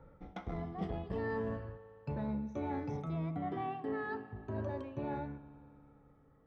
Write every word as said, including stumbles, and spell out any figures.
分享世界的美好，乐乐旅游。